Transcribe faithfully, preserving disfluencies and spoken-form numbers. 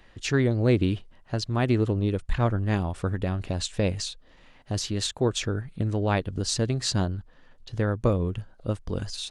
The mature young lady has mighty little need of powder now for her downcast face, as he escorts her in the light of the setting sun to their abode of bliss.